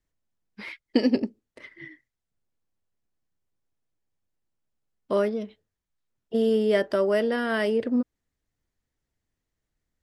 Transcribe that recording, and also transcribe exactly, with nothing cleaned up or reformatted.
Oye, ¿y a tu abuela Irma?